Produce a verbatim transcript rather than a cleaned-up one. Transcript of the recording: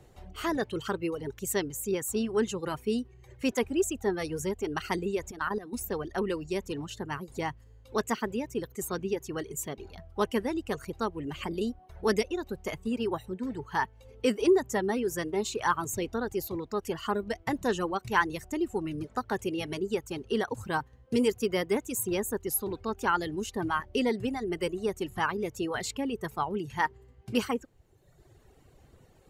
حالة الحرب والانقسام السياسي والجغرافي في تكريس تمايزات محلية على مستوى الأولويات المجتمعية والتحديات الاقتصادية والإنسانية، وكذلك الخطاب المحلي ودائرة التأثير وحدودها، إذ إن التمايز الناشئ عن سيطرة سلطات الحرب أنتج واقعاً يختلف من منطقة يمنية إلى أخرى، من ارتدادات سياسة السلطات على المجتمع إلى البنى المدنية الفاعلة وأشكال تفاعلها، بحيث